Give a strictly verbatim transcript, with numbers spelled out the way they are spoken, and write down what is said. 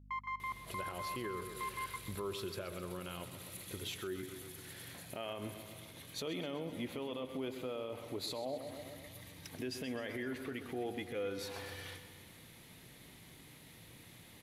to the house here versus having to run out to the street. Um, so, you know, you fill it up with, uh, with salt. This thing right here is pretty cool because